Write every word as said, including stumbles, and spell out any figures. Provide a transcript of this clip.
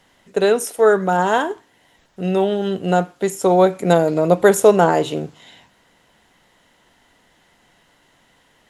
transformar num, na pessoa, na, na- no personagem.